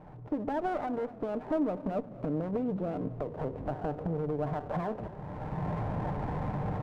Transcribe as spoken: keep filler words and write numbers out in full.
to better understand homelessness in the region. Okay, so her community will have couch